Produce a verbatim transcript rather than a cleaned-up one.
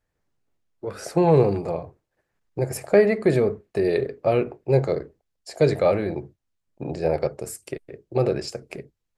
わ、そうなんだ。なんか世界陸上って、ある、なんか近々あるんじゃなかったっすっけ？まだでしたっけ？